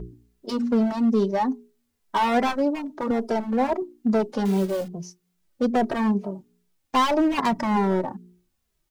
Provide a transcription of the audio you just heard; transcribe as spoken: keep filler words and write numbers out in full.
y fui mendiga, ahora vivo en puro temblor de que me dejes. Y te pregunto, pálida a cada hora,